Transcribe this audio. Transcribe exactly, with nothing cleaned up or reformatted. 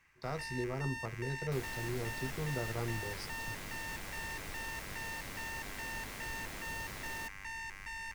Els li varen permetre d'obtenir el títol de Gran Mestre.